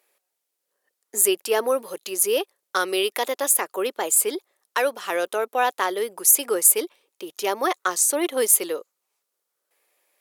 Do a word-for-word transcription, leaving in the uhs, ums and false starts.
যেতিয়া মোৰ ভতিজীয়ে আমেৰিকাত এটা চাকৰি পাইছিল আৰু ভাৰতৰ পৰা তালৈ গুচি গৈছিল তেতিয়া মই আচৰিত হৈছিলোঁ।